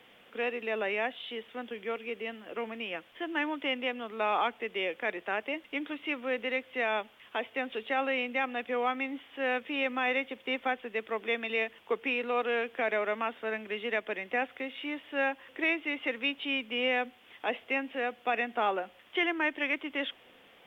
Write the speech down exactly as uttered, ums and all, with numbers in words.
lucrările la Iași și Sfântul Gheorghe din România. Sunt mai multe îndemnuri la acte de caritate, inclusiv Direcția Asistență Socială îndeamnă pe oameni să fie mai receptivi față de problemele copiilor care au rămas fără îngrijirea părintească și să creeze servicii de asistență parentală. Cele mai pregătite